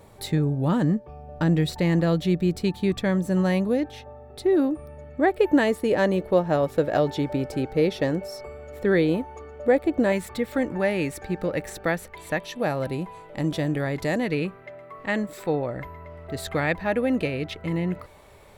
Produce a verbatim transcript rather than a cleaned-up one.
two point one. Understand L G B T Q terms and language. two. Recognize the unequal health of L G B T patients. three. Recognize different ways people express sexuality and gender identity. And four. Describe how to engage in inclusion.